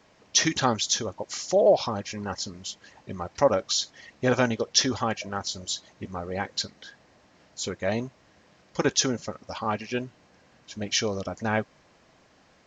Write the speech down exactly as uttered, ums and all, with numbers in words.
two times two, I've got four hydrogen atoms in my products, yet I've only got two hydrogen atoms in my reactant. So again, put a two in front of the hydrogen to make sure that I've now